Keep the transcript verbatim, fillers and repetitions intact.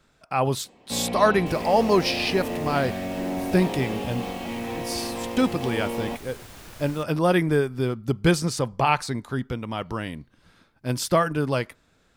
I was starting to almost shift my thinking, and stupidly, I think, and, and letting the, the, the business of boxing creep into my brain and starting to like